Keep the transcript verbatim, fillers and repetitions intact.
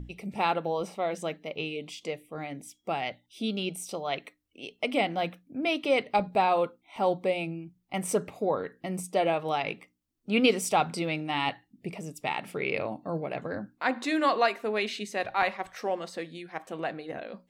be compatible as far as like the age difference, but he needs to like, again, like make it about helping and support instead of like, you need to stop doing that because it's bad for you or whatever. I do not like the way she said, I have trauma, so you have to let me know.